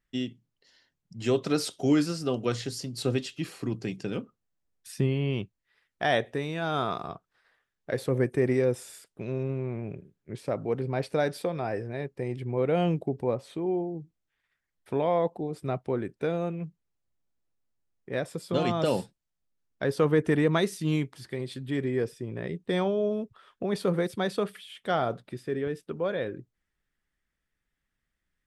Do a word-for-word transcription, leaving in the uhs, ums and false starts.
E de outras coisas, não gosto assim de sorvete de fruta, entendeu? Sim. É, tem a, as sorveterias com os sabores mais tradicionais, né? Tem de morango, cupuaçu, flocos, napolitano. Essas são Não, as, então, as sorveterias mais simples, que a gente diria assim, né? E tem um, uns sorvetes mais sofisticados, que seria esse do Borelli.